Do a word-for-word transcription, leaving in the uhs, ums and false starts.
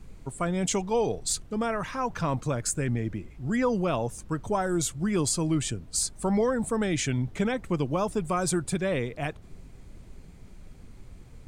For financial goals, no matter how complex they may be. Real wealth requires real solutions. For more information, connect with a wealth advisor today at